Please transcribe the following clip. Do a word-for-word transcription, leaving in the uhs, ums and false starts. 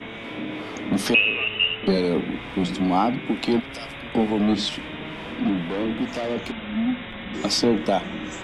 O Fernando era acostumado porque ele estava com compromisso no banco e estava querendo acertar.